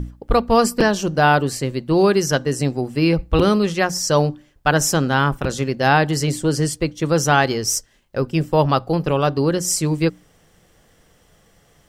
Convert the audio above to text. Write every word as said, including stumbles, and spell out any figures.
O propósito é ajudar os servidores a desenvolver planos de ação para sanar fragilidades em suas respectivas áreas. É o que informa a controladora Silvia